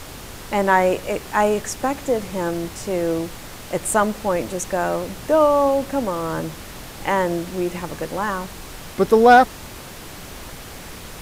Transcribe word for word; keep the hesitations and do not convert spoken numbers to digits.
And I, I expected him to, at some point, just go, "Oh, come on," and we'd have a good laugh. But the laugh